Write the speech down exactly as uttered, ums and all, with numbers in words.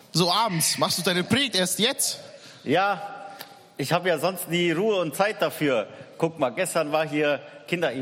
So abends, machst du deine Predigt erst jetzt? Ja, ich habe ja sonst nie Ruhe und Zeit dafür. Guck mal, gestern war hier Kinder